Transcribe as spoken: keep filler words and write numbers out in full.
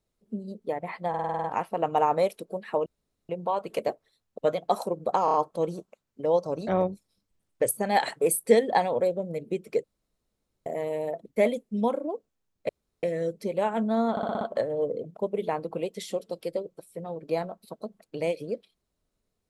يعني احنا عارفة لما العماير تكون حوالين بعض كده، وبعدين اخرج بقى على الطريق اللي هو طريق. اه. بس انا ستيل انا قريبة من البيت جدا. آه، تالت مرة آه، طلعنا آه، الكوبري اللي عند كلية الشرطة كده، وقفنا ورجعنا فقط لا غير.